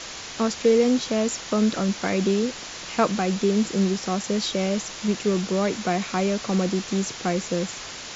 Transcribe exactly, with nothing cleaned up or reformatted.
Australian shares firmed on Friday, helped by gains in resources shares which were buoyed by higher commodities prices.